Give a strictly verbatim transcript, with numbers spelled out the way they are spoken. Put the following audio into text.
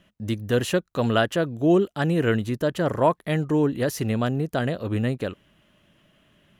दिग्दर्शक कमलाच्या गोल आनी रणजीताच्या rock and role ह्या सिनेमांनी ताणें अभिनय केलो.